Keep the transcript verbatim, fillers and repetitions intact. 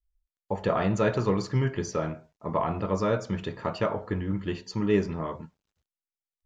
Auf der einen Seite soll es gemütlich sein, aber andererseits möchte Katja auch genügend Licht zum Lesen haben.